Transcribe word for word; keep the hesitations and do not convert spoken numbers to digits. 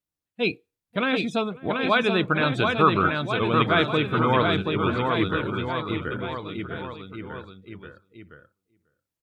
Hey, can I ask you something? Why, why do they pronounce it Herbert? But when the guy played for New Orleans, it was Ebert.